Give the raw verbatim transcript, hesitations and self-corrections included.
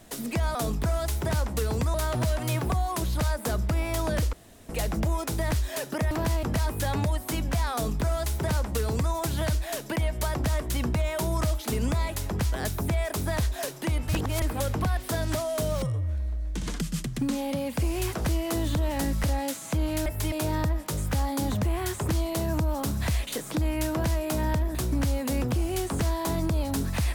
Гал он просто был, ну головой в него ушла, забыла, как будто провайдал саму себя. Он просто был нужен преподать тебе урок, шли най от сердца, ты таких вот пацанов. Не реви, ты же красивая, станешь без него счастливая. Не беги за ним,